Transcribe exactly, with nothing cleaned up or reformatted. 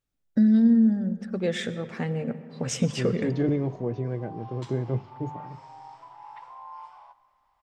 嗯，特别适合拍那个火星救对，就援。就那个火星的感觉，都对，都非常的。